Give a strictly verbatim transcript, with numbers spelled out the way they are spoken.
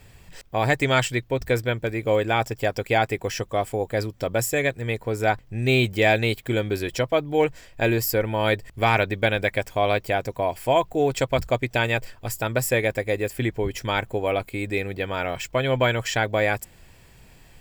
A heti második podcastben pedig, ahogy láthatjátok, játékosokkal fogok ezúttal beszélgetni, méghozzá négyel, négy különböző csapatból. Először majd Váradi Benedeket hallhatjátok, a Falkó csapatkapitányát, aztán beszélgetek egyet Filipovics Márkóval, aki idén ugye már a spanyol bajnokságban játszik.